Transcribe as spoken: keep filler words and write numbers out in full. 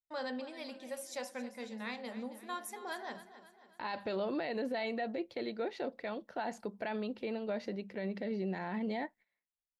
Mano, menina, ele quis assistir as Crônicas de Nárnia num final de semana. Ah, pelo menos, ainda bem que ele gostou, porque é um clássico. Pra mim, quem não gosta de Crônicas de Nárnia.